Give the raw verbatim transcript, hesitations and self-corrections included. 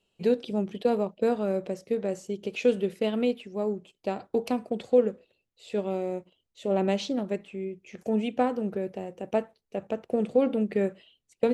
D'autres qui vont plutôt avoir peur, heu, parce que, bah, c'est quelque chose de fermé, tu vois? Où tu tu as aucun contrôle sur, heu, sur la machine. En fait, tu tu conduis pas, donc heu, tu as tu as pas tu as pas de contrôle, donc heu, c'est comme